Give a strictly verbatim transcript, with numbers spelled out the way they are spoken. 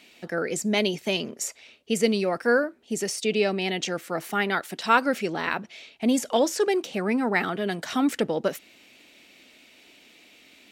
Gallagher is many things. He's a New Yorker, he's a studio manager for a fine art photography lab, and he's also been carrying around an uncomfortable but